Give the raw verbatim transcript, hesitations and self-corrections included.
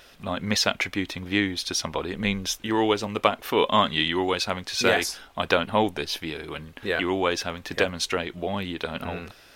like misattributing views to somebody, it means you're always on the back foot, aren't you? You're always having to say, yes. I don't hold this view, and yeah. you're always having to yeah. demonstrate why you don't mm. hold it.